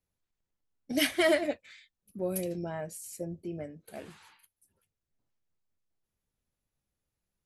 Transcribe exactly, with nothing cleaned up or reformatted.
Vos el más sentimental.